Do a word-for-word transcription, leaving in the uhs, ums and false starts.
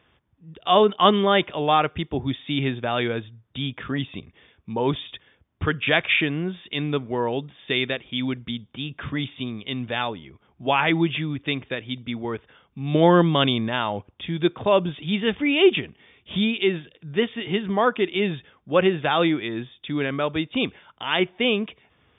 un- unlike a lot of people who see his value as decreasing. Most projections in the world say that he would be decreasing in value. Why would you think that he'd be worth more money now to the clubs? He's a free agent. He is this his market is what his value is to an M L B team. I think